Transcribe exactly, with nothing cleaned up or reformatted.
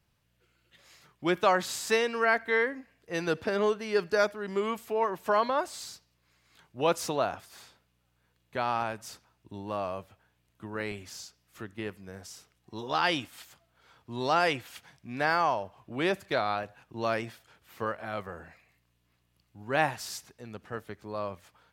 With our sin record and the penalty of death removed for, from us, what's left? God's love, grace, forgiveness, life. Life now with God, life forever. Rest in the perfect love